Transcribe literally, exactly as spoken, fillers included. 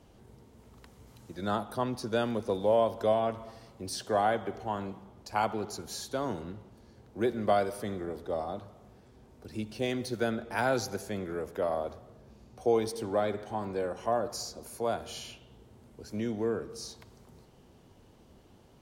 He did not come to them with the law of God inscribed upon tablets of stone, written by the finger of God, but he came to them as the finger of God, poised to write upon their hearts of flesh with new words.